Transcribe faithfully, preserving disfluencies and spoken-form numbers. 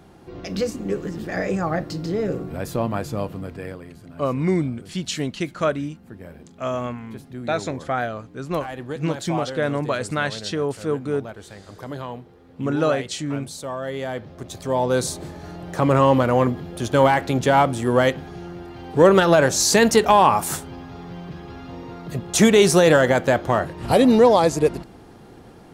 I just knew it was very hard to do. I saw myself in the dailies. And I uh, Moon featuring Kid Cudi. Forget it. Um, just do that song's fire. There's no, there's not too much going on, but it's nice, no chill, feel good. Saying, I'm coming home. Melodic tune. I'm sorry I put you through all this. Coming home, I don't want to, there's no acting jobs, you're right. Wrote him that letter, sent it off, and two days later I got that part. I didn't realize it at the